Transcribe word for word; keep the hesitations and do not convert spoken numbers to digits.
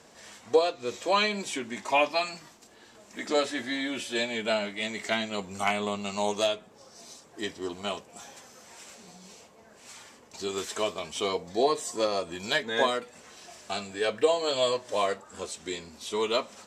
But the twine should be cotton, because if you use any, any kind of nylon and all that, it will melt. So that's cotton. So both uh, the neck, neck part and the abdominal part has been sewed up.